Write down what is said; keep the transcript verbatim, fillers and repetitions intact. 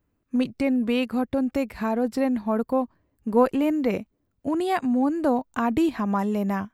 ᱢᱤᱫᱴᱟᱝ ᱵᱮᱼᱜᱷᱚᱴᱚᱱ ᱛᱮ ᱜᱷᱟᱨᱚᱸᱡᱽ ᱨᱮᱱ ᱦᱚᱲ ᱠᱚ ᱜᱚᱡ ᱞᱮᱱᱨᱮ ᱩᱱᱤᱭᱟᱜ ᱢᱚᱱ ᱫᱚ ᱟᱹᱰᱤ ᱦᱟᱢᱟᱞ ᱞᱮᱱᱟ ᱾